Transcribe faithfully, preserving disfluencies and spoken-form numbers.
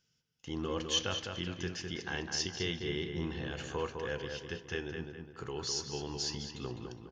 Die Nordstadt bildet die einzige je in Herford errichtete Großwohnsiedlung.